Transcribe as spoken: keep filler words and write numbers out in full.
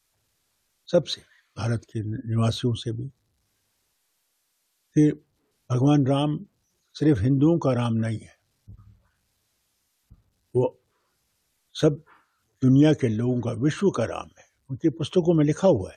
सबसे, भारत के निवासियों से भी, कि भगवान राम सिर्फ हिंदुओं का राम नहीं है, वो सब दुनिया के लोगों का, विश्व का राम है। उनकी पुस्तकों में लिखा हुआ है।